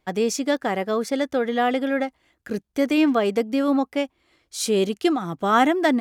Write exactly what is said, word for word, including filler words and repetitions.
പ്രാദേശിക കരകൗശലത്തൊഴിലാളികളുടെ കൃത്യതയും വൈദഗ്ധ്യവും ഒക്കെ ശരിക്കും അപാരം തന്നെ.